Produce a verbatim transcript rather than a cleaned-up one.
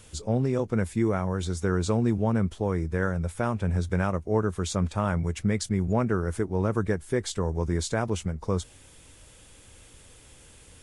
is only open a few hours as there is only one employee there and the fountain has been out of order for some time, which makes me wonder if it will ever get fixed or will the establishment close.